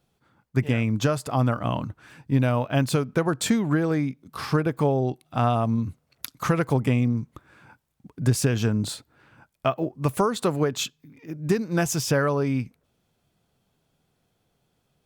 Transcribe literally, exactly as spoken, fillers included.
the yeah. game just on their own, you know? And so there were two really critical, um, critical game decisions. Uh, the first of which didn't necessarily